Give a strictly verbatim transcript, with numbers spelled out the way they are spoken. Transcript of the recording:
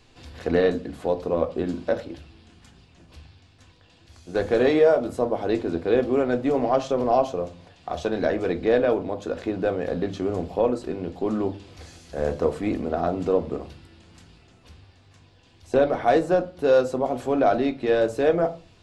خلال الفترة الأخيرة. زكريا بنصبح عليك يا زكريا، بيقول انا اديهم عشرة من عشرة عشان اللعيبه رجاله، والماتش الاخير ده ما يقللش منهم خالص، ان كله آه توفيق من عند ربنا. سامح عزت، صباح الفل عليك يا سامح.